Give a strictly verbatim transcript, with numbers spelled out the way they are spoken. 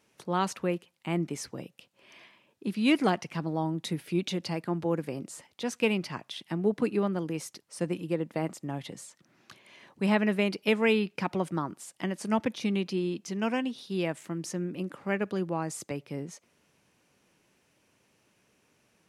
last week and this week. If you'd like to come along to future Take On Board events, just get in touch and we'll put you on the list so that you get advance notice. We have an event every couple of months, and it's an opportunity to not only hear from some incredibly wise speakers,